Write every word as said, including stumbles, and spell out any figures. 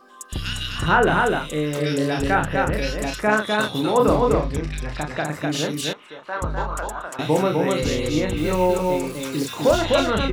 הלאה, הלאה, ללהקה אחרת, להקה מאוד אוהבים, להקה קאסיזה. בומר, יש לו לכל אחד